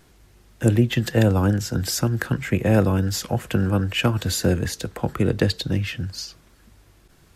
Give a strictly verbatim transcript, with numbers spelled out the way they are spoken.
Allegiant Airlines and Sun Country Airlines often run charter service to popular destinations.